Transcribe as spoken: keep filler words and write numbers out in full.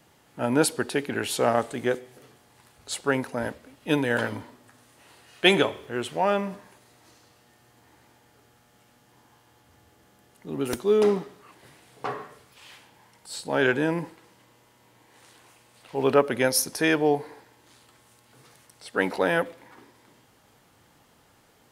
on this particular saw to get spring clamp in there, and bingo, there's one. A little bit of glue, slide it in, hold it up against the table, spring clamp,